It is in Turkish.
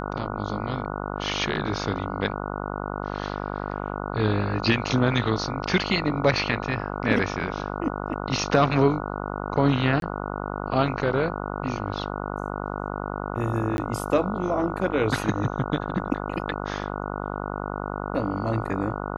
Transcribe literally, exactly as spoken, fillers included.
Tamam, o zaman şöyle sorayım ben. Ee, centilmenlik olsun. Türkiye'nin başkenti neresidir? İstanbul, Konya, Ankara, İzmir. Ee, İstanbul'la Ankara arası mı? Tamam, Ankara.